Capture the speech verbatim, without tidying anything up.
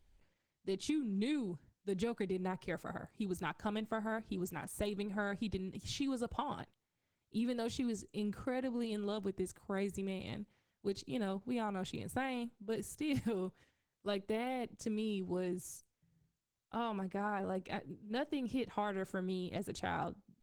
that you knew the Joker did not care for her. He was not coming for her. He was not saving her. He didn't, she was a pawn, even though she was incredibly in love with this crazy man, which, you know, we all know she insane, but still, like, that to me was, oh my God, like I, nothing hit harder for me as a child